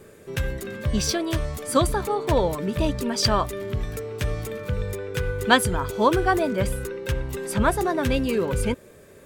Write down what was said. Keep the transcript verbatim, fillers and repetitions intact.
一緒に操作方法を見ていきましょう。まずはホーム画面です。さまざまなメニューを選択